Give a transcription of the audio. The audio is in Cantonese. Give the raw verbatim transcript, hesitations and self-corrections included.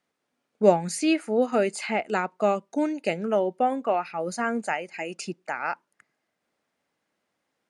黃師傅去赤鱲角觀景路幫個後生仔睇跌打